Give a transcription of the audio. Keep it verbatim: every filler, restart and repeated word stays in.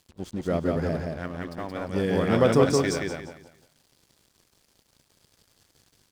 sneaker I've ever had. Have you told me that before? Remember I told you that?